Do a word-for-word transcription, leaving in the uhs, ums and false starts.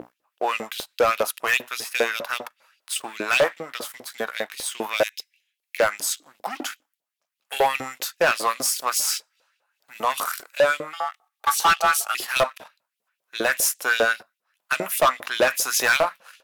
Und da das Projekt, was ich da gerade habe, zu leiten, das funktioniert eigentlich soweit ganz gut. Und ja, sonst was noch ähm, passiert ist. Ich habe letzte, Anfang letztes Jahr